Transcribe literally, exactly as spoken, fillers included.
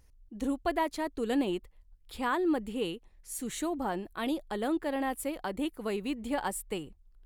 ध्रुपदाच्या तुलनेत ख्यालमध्ये सुशोभन आणि अलंकरणाचे अधिक वैविध्य असते.